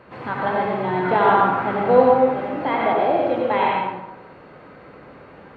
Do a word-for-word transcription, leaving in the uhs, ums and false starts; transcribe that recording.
hoặc là hình tròn, hình vuông, chúng ta để trên bàn